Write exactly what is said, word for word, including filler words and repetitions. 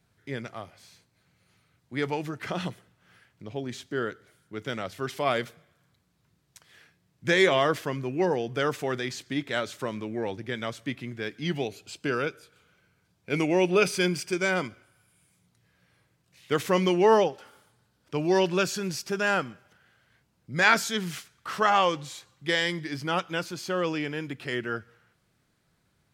in us. We have overcome in the Holy Spirit within us. Verse five, they are from the world, therefore they speak as from the world. Again, now speaking the evil spirits, and the world listens to them. They're from the world. The world listens to them. Massive crowds, gang, is not necessarily an indicator